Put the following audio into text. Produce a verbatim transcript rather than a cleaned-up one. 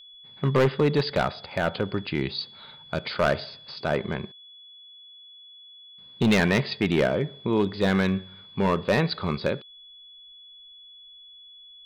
and briefly discussed how to produce a trace statement. In our next video, we will examine more advanced concepts